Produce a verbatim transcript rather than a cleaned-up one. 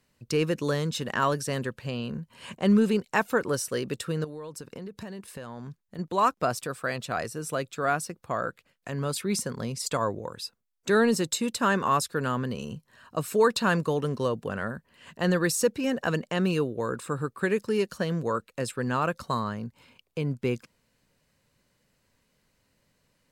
David Lynch and Alexander Payne, and moving effortlessly between the worlds of independent film and blockbuster franchises like Jurassic Park and, most recently, Star Wars. Dern is a two-time Oscar nominee, a four-time Golden Globe winner, and the recipient of an Emmy Award for her critically acclaimed work as Renata Klein in Big